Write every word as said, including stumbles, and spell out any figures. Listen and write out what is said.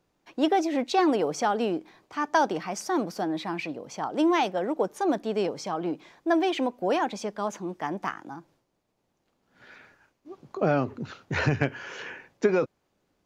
一个就是这样的有效率，它到底还算不算得上是有效？另外一个，如果这么低的有效率，那为什么国药这些高层敢打呢？呃，这个